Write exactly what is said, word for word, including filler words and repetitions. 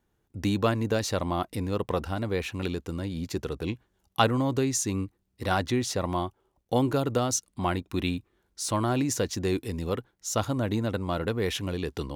ദീപാന്നിത ശർമ എന്നിവർ പ്രധാന വേഷങ്ങളിലെത്തുന്ന ഈ ചിത്രത്തിൽ അരുണോദയ് സിംഗ്, രാജേഷ് ശർമ്മ, ഓംകാർ ദാസ് മണിക്പുരി, സൊണാലി സച്ദേവ് എന്നിവർ സഹനടീനടന്മാരുടെ വേഷങ്ങളിലെത്തുന്നു.